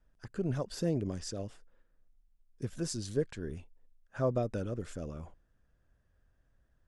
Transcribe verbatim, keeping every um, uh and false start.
I couldn't help saying to myself, if this is victory, how about that other fellow?